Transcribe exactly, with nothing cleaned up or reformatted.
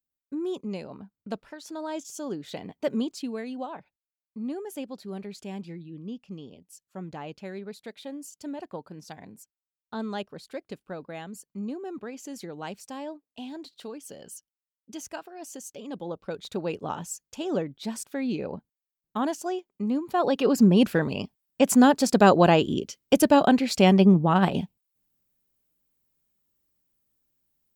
Meet Noom, the personalized solution that meets you where you are. Noom is able to understand your unique needs, from dietary restrictions to medical concerns. Unlike restrictive programs, Noom embraces your lifestyle and choices. Discover a sustainable approach to weight loss, tailored just for you. Honestly, Noom felt like it was made for me. It's not just about what I eat, it's about understanding why.